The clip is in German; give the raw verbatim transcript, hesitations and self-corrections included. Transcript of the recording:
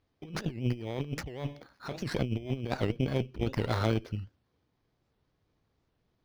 In diesem Millionentor hat sich ein Dom der alten Elbbrücke erhalten.